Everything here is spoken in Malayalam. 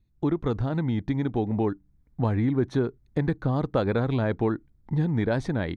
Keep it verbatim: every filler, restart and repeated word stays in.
ഒരു പ്രധാന മീറ്റിംഗിന് പോകുമ്പോൾ വഴിയിൽ വച്ച് എന്റെ കാർ തകരാറിലായപ്പോൾ ഞാൻ നിരാശനായി.